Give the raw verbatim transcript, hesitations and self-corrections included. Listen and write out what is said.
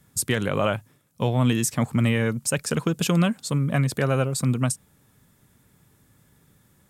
spelledare. Och vanligtvis kanske man är sex eller sju personer som en är spelledare och sen det mest.